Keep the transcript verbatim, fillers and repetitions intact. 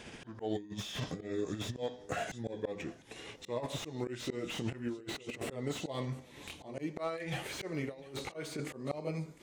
dollars uh, is not is my budget. So after some research, some heavy research, I found this one on eBay, seventy dollars, posted from Melbourne.